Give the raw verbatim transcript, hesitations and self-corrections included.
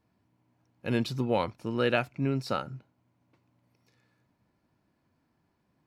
and into the warmth of the late afternoon sun.